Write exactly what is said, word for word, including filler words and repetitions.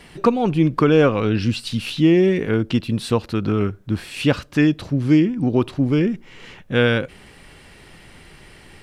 Comment d'une colère justifiée, euh, qui est une sorte de, de fierté trouvée ou retrouvée, euh,